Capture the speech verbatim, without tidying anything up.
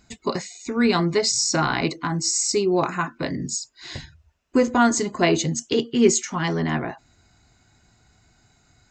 put a three on this side and see what happens. With balancing equations, it is trial and error.